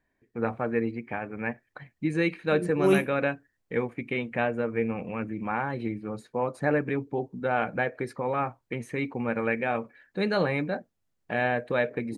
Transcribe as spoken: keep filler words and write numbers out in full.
Os afazeres de casa, né? Diz aí que final de semana Muito. agora eu fiquei em casa vendo umas imagens, umas fotos, relembrei um pouco da, da época escolar, pensei como era legal. Tu ainda lembra, eh, tua época de